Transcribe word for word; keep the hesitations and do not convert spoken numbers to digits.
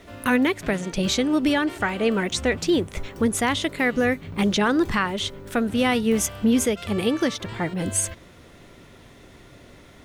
Our next presentation will be on Friday, March thirteenth, when Sasha Kerbler and John Lepage from V I U's Music and English departments